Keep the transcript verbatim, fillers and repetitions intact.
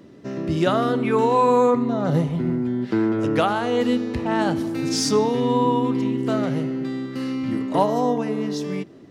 beyond your mind, a guided path that's so divine. You're always reaching.